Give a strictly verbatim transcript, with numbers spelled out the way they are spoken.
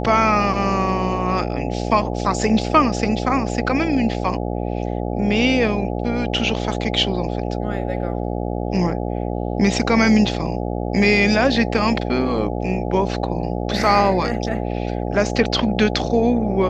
pas un- une fin. Enfin, c'est une fin, c'est une fin, c'est quand même une fin, mais euh, on peut toujours faire quelque chose en fait. Ouais, d'accord. Ouais, mais c'est quand même une fin. Mais là, j'étais un peu euh, bon, bof quoi. Ça, ouais. Là, c'était le truc de trop où